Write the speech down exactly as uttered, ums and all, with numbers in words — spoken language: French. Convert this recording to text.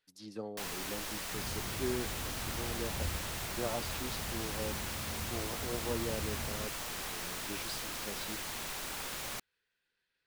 disant, heu, il indique que c'est eux qui ont leur leur astuce pour, heu, pour envoyer un message, heu, de justificatif.